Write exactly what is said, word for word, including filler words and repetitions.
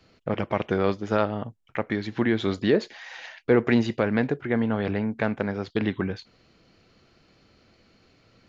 o la parte dos de esa Rápidos y Furiosos diez, pero principalmente porque a mi novia le encantan esas películas.